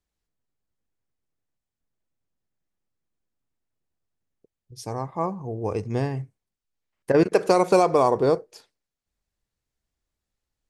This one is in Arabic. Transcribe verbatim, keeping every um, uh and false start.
بصراحة هو ادمان. طب انت بتعرف تلعب بالعربيات؟